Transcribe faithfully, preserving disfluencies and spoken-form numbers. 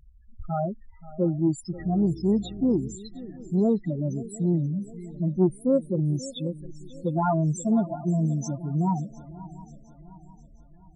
Hark, there used to come a huge beast, naked of its wings, and be fearful mischief, devouring some of the enemies of the night.